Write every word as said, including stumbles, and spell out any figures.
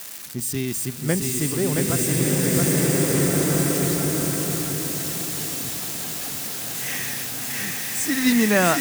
Et c'est, c'est, même si c'est vrai, on n'est pas... C'est vrai, on n'est pas... Sylvie Miller